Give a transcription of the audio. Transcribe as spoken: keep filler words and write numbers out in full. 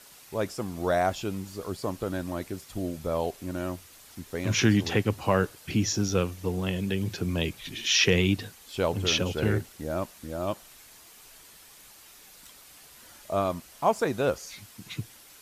like some rations or something in like his tool belt, you know. Some fancy I'm sure you take apart pieces of the landing to make shade, shelter, and shelter. And shade. Yep, yep. Um, I'll say this: